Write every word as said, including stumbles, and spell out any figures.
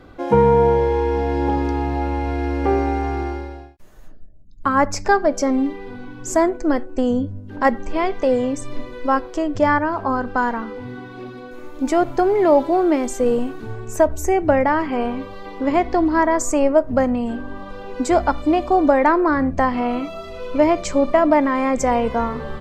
आज का वचन संत मत्ती अध्याय तेईस वाक्य ग्यारह और बारह। जो तुम लोगों में से सबसे बड़ा है वह तुम्हारा सेवक बने, जो अपने को बड़ा मानता है वह छोटा बनाया जाएगा